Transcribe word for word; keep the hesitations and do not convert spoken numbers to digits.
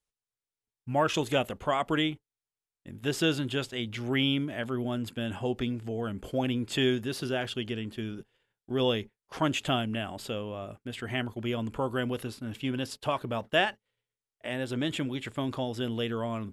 Marshall's got the property. And this isn't just a dream everyone's been hoping for and pointing to. This is actually getting to really crunch time now. So uh, Mister Hamrick will be on the program with us in a few minutes to talk about that. And as I mentioned, we'll get your phone calls in later on